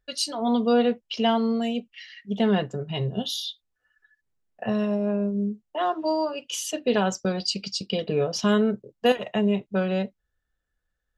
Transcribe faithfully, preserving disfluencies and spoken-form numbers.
için onu böyle planlayıp gidemedim henüz. Ee, Yani bu ikisi biraz böyle çekici geliyor. Sen de hani böyle